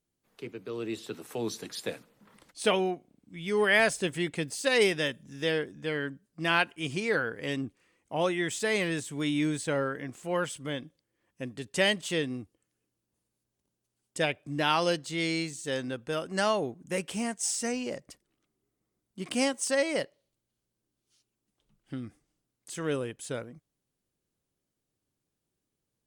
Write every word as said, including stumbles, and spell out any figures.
capabilities to the fullest extent. So you were asked if you could say that they're they're not here, and all you're saying is we use our enforcement and detention technologies and the bill. No, they can't say it. You can't say it. Hmm. It's really upsetting.